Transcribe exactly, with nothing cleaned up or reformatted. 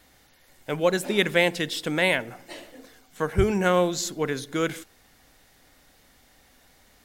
And what is the advantage to man? For who knows what is good for